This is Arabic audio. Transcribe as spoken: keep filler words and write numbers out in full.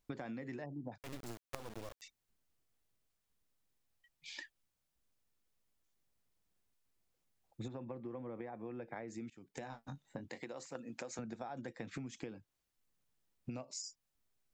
بتاع النادي الاهلي محتاج يتظبط دلوقتي. خصوصا برضو رامي ربيعه بيقول لك عايز يمشي وبتاع، فانت كده اصلا انت اصلا الدفاع عندك كان فيه مشكله نقص.